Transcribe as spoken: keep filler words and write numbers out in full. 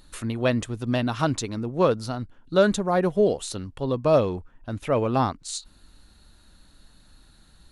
and he went with the men a-hunting in the woods, and learned to ride a horse, and pull a bow, and throw a lance.